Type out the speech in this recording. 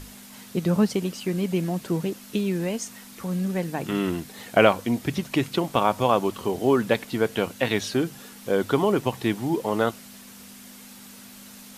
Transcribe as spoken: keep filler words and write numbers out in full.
et de resélectionner des mentorés E E S pour une nouvelle vague. Mmh. Alors, une petite question par rapport à votre rôle d'activateur R S E. Euh, comment le portez-vous en un